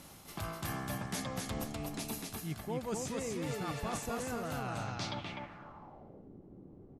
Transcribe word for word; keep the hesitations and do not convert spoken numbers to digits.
E com, e com vocês, vocês na Passarela.